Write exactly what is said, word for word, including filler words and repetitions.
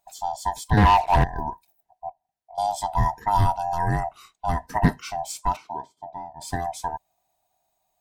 So stay out later. These are now creating their own like, production specialists to do the same sort of